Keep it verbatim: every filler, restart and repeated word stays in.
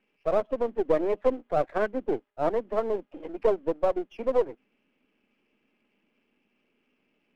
স্বরাষ্ট্রমন্ত্রী জানিয়েছেন কারখানাটিতে অনেক ধরনের কেমিক্যাল দ্রব্যাদি ছিল বলে